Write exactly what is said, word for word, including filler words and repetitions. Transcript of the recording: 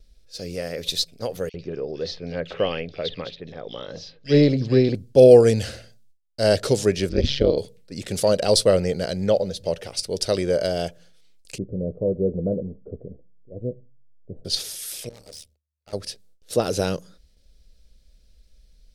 So, yeah, it was just not very good, all this. And uh, crying post-match didn't help matters. Really, really boring uh, coverage of this show that you can find elsewhere on the internet and not on this podcast. We'll tell you that uh, keeping uh, Cordia's momentum cooking. Was it? It was flat as out. Flat as out.